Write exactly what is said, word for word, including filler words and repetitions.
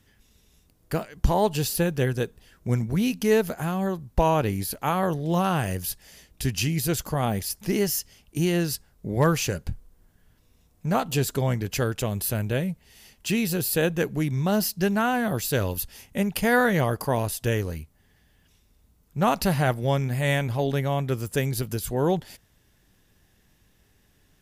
God, Paul just said there that when we give our bodies, our lives to Jesus Christ, this is worship. Not just going to church on Sunday. Jesus said that we must deny ourselves and carry our cross daily. Not to have one hand holding on to the things of this world